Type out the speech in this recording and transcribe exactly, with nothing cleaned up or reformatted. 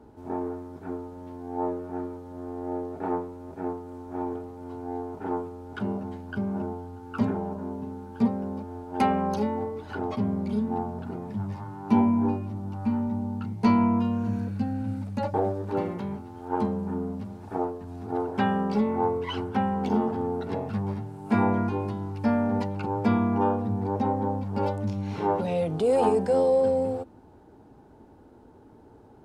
Where do you go?